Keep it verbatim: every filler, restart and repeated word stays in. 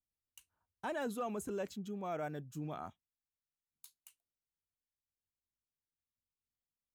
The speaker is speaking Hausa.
Ana zuwa masallacin Juma'a ranar Juma'a.